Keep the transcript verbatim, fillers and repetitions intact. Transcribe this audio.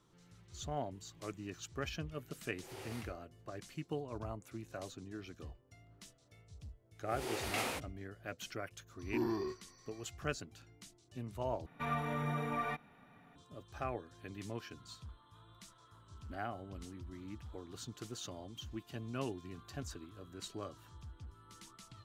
Psalms are the expression of the faith in God by people around three thousand years ago. God was not a mere abstract creator, but was present, involved, of power and emotions. Now, when we read or listen to the Psalms, we can know the intensity of this love.